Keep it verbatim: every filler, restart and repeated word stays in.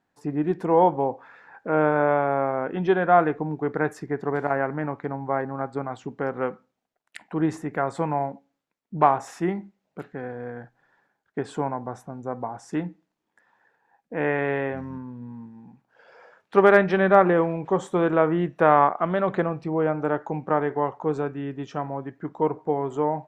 posti di ritrovo. Eh, in generale, comunque, i prezzi che troverai, almeno che non vai in una zona super turistica, sono bassi, perché, perché sono abbastanza bassi. Ehm, troverai in generale un costo della vita, a meno che non ti vuoi andare a comprare qualcosa di, diciamo, di più corposo,